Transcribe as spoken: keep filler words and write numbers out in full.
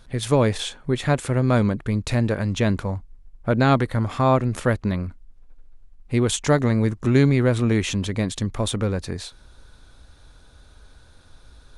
His voice, which had for a moment been tender and gentle, had now become hard and threatening. He was struggling with gloomy resolutions against impossibilities.